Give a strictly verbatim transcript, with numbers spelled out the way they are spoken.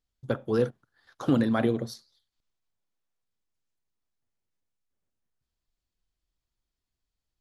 superpoder, como en el Mario Bros.